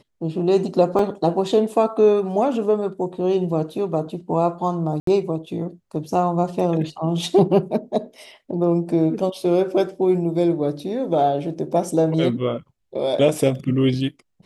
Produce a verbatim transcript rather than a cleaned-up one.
Je lui ai dit que la, pro- la prochaine fois que moi, je veux me procurer une voiture, bah, tu pourras prendre ma vieille voiture. Comme ça, on va faire l'échange. Donc, euh, quand je serai prête pour une nouvelle voiture, bah, je te passe la Ouais, mienne. bah, Ouais. là, c'est un peu logique.